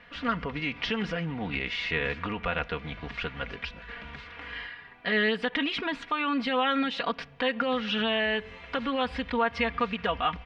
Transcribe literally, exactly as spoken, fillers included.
Proszę nam powiedzieć, czym zajmuje się Grupa Ratowników Przedmedycznych? Zaczęliśmy swoją działalność od tego, że to była sytuacja covidowa.